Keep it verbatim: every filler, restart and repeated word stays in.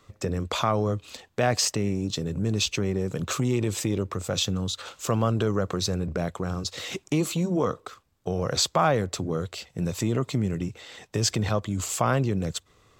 and empower backstage and administrative and creative theater professionals from underrepresented backgrounds. If you work or aspire to work in the theater community, this can help you find your next